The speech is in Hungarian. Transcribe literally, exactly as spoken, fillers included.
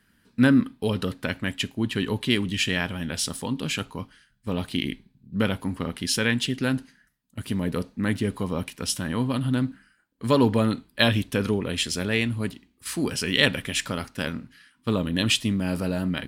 nem oldották meg csak úgy, hogy oké, okay, úgyis a járvány lesz a fontos, akkor valaki, berakunk valaki szerencsétlent, aki majd ott meggyilkol valakit, aztán jó van, hanem valóban elhitted róla is az elején, hogy fú, ez egy érdekes karakter, valami nem stimmel velem, meg